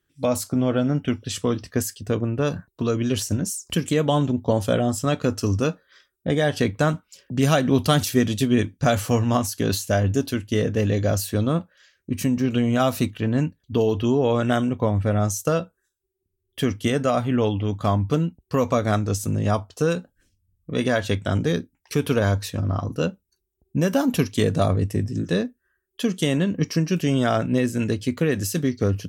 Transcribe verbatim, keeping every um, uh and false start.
Baskın Oran'ın Türk Dış Politikası kitabında bulabilirsiniz. Türkiye Bandung Konferansı'na katıldı ve gerçekten bir hayli utanç verici bir performans gösterdi Türkiye delegasyonu. Üçüncü Dünya fikrinin doğduğu o önemli konferansta Türkiye dahil olduğu kampın propagandasını yaptı ve gerçekten de kötü reaksiyon aldı. Neden Türkiye davet edildi? Türkiye'nin üçüncü Dünya nezdindeki kredisi büyük ölçüde